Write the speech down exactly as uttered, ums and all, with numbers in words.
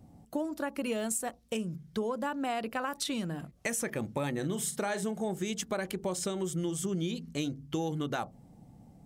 contra a criança em toda a América Latina. Essa campanha nos traz um convite para que possamos nos unir em torno da